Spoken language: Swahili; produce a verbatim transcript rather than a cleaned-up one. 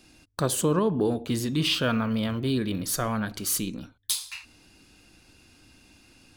Kasorobo ukizidisha na mia mbili ni sawa na tisini.